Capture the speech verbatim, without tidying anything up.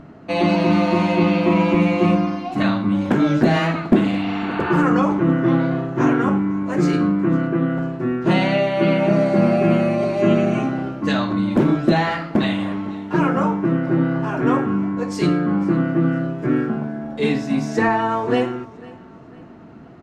Tell me who's that man? I don't know. I don't know. Let's see. Hey, tell me who's that man? I don't know. I don't know. Let's see. Is he selling